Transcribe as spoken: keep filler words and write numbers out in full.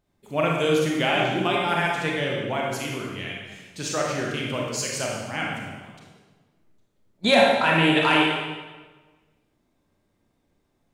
one of those two guys, you might not have to take a wide receiver again to structure your team to like the sixth, seventh round if you want to. Yeah, I mean, I